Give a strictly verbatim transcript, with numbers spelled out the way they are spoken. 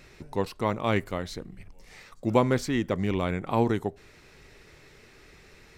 koskaan aikaisemmin. Kuvamme siitä, millainen aurinko